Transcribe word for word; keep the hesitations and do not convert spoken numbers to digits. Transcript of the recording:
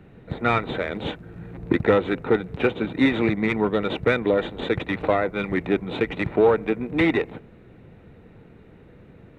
It's nonsense, because it could just as easily mean we're going to spend less in sixty-five than we did in sixty-four and didn't need it.